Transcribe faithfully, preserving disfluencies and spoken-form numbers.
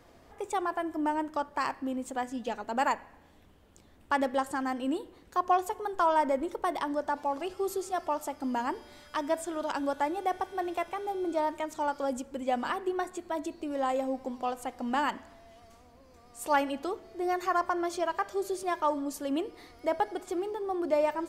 Kecamatan Kembangan, Kota Administrasi Jakarta Barat. Pada pelaksanaan ini, Kapolsek mentauladani kepada anggota Polri khususnya Polsek Kembangan agar seluruh anggotanya dapat meningkatkan dan menjalankan sholat wajib berjamaah di masjid-masjid di wilayah hukum Polsek Kembangan. Selain itu, dengan harapan masyarakat khususnya kaum muslimin dapat bercermin dan membudayakan